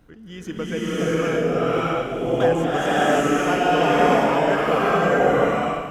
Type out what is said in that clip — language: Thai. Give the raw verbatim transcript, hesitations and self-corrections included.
ยี่สิบเปอร์เซ็นต์แปดสิบเปอร์เซ็นต์